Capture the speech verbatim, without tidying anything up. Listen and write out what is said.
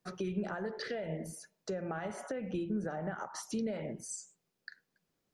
Gegen alle Trends, der Meister gegen seine Abstinenz.